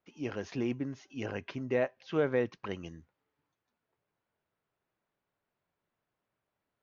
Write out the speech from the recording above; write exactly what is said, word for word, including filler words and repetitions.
ihres Lebens ihre Kinder zur Welt bringen.